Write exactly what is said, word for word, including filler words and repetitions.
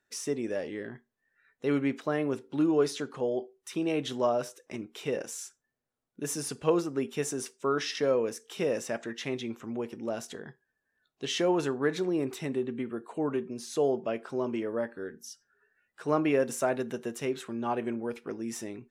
City that year. They would be playing with Blue Oyster Cult, Teenage Lust, and Kiss. This is supposedly Kiss's first show as Kiss after changing from Wicked Lester. The show was originally intended to be recorded and sold by Columbia Records. Columbia decided that the tapes were not even worth releasing,